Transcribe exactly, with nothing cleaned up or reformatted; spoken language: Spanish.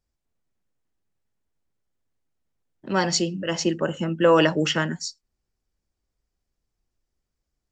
Bueno, sí, Brasil, por ejemplo, o las Guyanas.